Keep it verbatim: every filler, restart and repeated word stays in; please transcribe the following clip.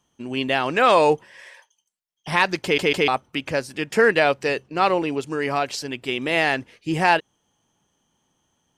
we now know had the K K K because it turned out that not only was Murray Hodgson a gay man, he had